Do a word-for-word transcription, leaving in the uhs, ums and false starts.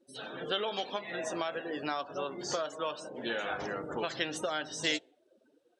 There's a lot more confidence in my abilities now because of the first loss. Yeah, yeah, of course. Fucking starting to see